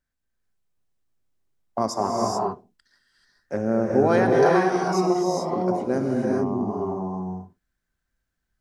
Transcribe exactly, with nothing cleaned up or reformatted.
اه صعب. آه هو يعني انا صراحة الافلام آه